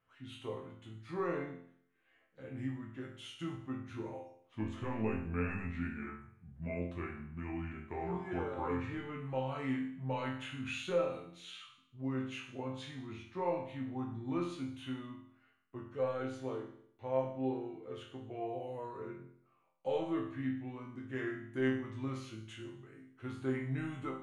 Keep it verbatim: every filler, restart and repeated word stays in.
he started to drink, and he would get stupid drunk. So it's kind of like managing a multi-million dollar yeah, corporation. Giving my, my two cents, which once he was drunk, he wouldn't listen to, but guys like Pablo Escobar and other people in the game, they would listen to me because they knew that